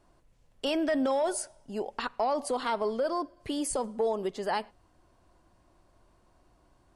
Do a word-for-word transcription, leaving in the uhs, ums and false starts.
In the nose, you also have a little piece of bone which is actually